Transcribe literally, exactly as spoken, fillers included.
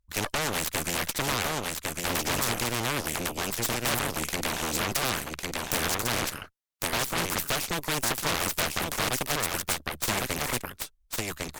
can always go the extra mile. Always go the extra mile. The ones are getting early and the ones who get in early can go home on time. You can go home on later. They're offering professional grade supplies, professional grade supplies backed by product experts, so you can